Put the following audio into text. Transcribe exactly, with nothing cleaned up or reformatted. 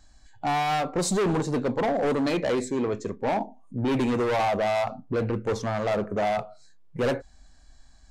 Procedure முடிச்சதுக்கு அப்புறம் ஒரு நைட் ஐசியூல வச்சிருப்போம். ப்ளீடிங் எதுவாதா, பிளட் ரிப்போர்ட்ஸ்லாம் நல்லா இருக்குதா,